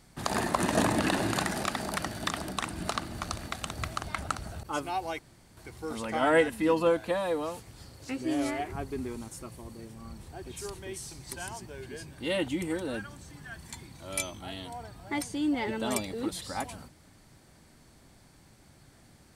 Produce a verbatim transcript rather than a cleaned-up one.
It's not like the first I was like, time all right, it feels okay. Well, yeah, I've been doing that stuff all day long. That it's, sure made some sound though, didn't it? Yeah, did you hear that? Oh man. I seen that and I'm like, oops. Put a scratch on it.